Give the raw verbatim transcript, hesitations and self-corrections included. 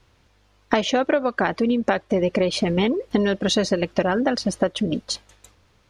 Això ha provocat un impacte de creixement en el procés electoral dels Estats Units.